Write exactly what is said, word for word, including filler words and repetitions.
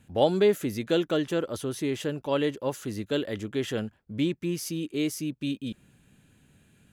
Bombay physical culture association college of physical education B P C A C P E